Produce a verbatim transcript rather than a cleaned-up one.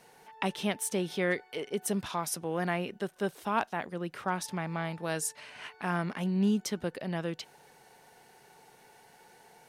I can't stay here. It's impossible. And I, the, the thought that really crossed my mind was, um, I need to book another t-